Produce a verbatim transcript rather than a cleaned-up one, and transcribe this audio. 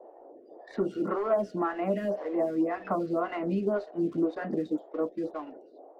Sus rudas maneras le habían causado enemigos incluso entre sus propios hombres.